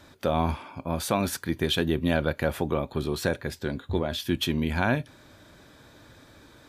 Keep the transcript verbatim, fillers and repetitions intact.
A, a szanszkrit és egyéb nyelvekkel foglalkozó szerkesztőnk Kovács Szűcsi Mihály.